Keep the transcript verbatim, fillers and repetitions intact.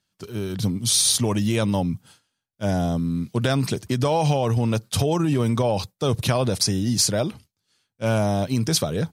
liksom slår igenom um, ordentligt. Idag har hon ett torg och en gata uppkallad efter sig i Israel. Uh, inte i Sverige.